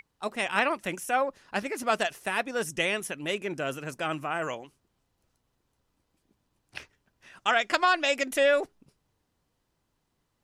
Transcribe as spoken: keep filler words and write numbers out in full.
Okay, I don't think so. I think it's about that fabulous dance that Megan does that has gone viral. All right, come on, Megan two.